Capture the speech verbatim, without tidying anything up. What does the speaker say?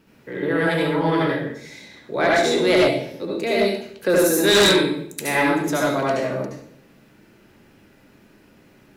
You're running on. Watch your way, okay? Because, um, yeah, I'm going to talk about that one.